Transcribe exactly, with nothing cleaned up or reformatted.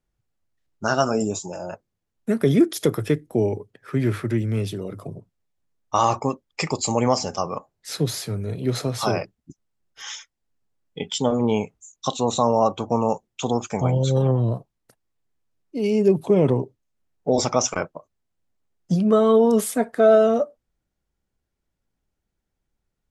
長野いいですね。なんか雪とか結構冬降るイメージがあるかも。ああ、こ、結構積もりますね、多分。そうっすよね。良さそはい。え、ちなみに、カツオさんはどこの都道府県う。がいいんですか？ああ。ええー、どこやろ。大阪ですか、やっぱ。今、大阪、